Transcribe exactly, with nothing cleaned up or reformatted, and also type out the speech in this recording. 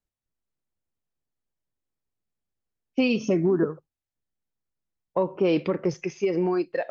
Sí, seguro. Ok, porque es que sí es muy, tra-